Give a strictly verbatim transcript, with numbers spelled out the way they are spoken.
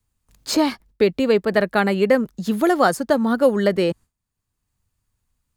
ச்சே, பெட்டி வைப்பதற்கான இடம் இவ்வளவு அசுத்தமாக உள்ளதே